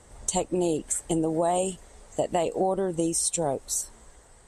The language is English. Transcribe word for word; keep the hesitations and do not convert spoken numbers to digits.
techniques in the way that they order these strokes.